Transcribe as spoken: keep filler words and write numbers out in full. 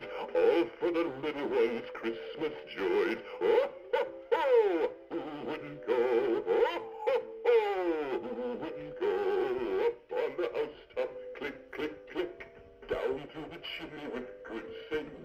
all for the little one's Christmas joys. Oh, ho, ho! Who wouldn't go? Oh, ho, ho! Who wouldn't go? Up on the housetop, click, click, click, down through the chimney with good Saint